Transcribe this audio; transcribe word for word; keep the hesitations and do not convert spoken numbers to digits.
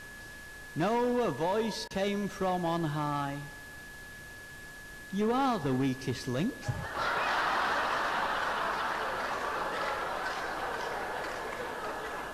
No, a voice came from on high. You are the weakest link.